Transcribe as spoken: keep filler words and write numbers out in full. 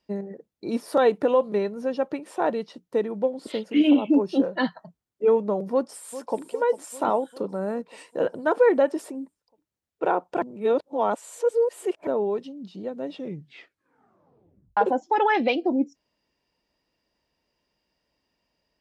É, isso aí pelo menos eu já pensaria, ti teria o bom senso de falar: "Poxa, eu não vou de s como que vai de salto, né?". Hã, na verdade, assim, pra pra eu nossa, hoje em dia, né, gente. Ah, só se for um evento muito